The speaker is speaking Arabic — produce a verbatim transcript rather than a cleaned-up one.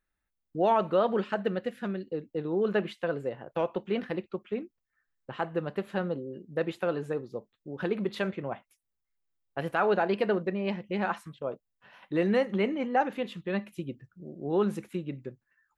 واقعد جربه لحد ما تفهم ال- ال- الرول ده بيشتغل ازاي. هتقعد توب لين، خليك توب لين لحد ما تفهم ال... ده بيشتغل ازاي بالظبط، وخليك بتشامبيون واحد. هتتعود عليه كده، والدنيا ايه هتلاقيها احسن شويه. لان لان اللعبه فيها الشامبيونات كتير جدا ورولز كتير جدا،